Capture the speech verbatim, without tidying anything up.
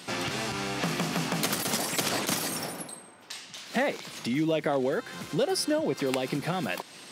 Hey, do you like our work? Let us know with your like and comment.